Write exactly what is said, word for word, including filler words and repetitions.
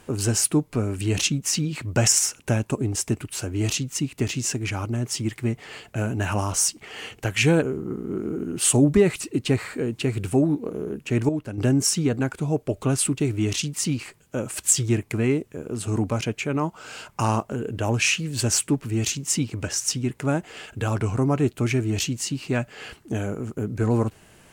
vzestup věřících bez této instituce, věřících, kteří se k žádné církvi nehlásí. Takže souběh těch, těch, dvou, těch dvou tendencí, jednak toho poklesu těch věřících v církvi, zhruba řečeno, a další vzestup věřících bez církve dal dohromady to, že věřících je, bylo v